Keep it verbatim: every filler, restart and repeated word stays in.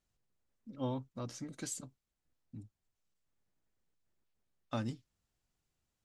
어, 나도 생각했어. 음. 아니?